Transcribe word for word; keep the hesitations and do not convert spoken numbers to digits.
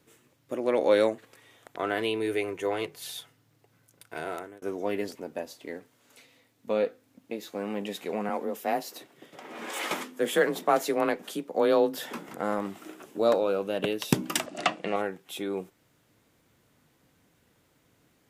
put a little oil on any moving joints. Uh, I know the light isn't the best here, but basically I'm going to just get one out real fast. There's certain spots you want to keep oiled, um, well oiled that is, in order to